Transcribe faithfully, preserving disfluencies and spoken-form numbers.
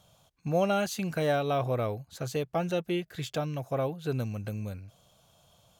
मना सिंघाया लाहौरआव सासे पान्जाबी खृस्टान नखराव जोनोम मोन्दोंमोन।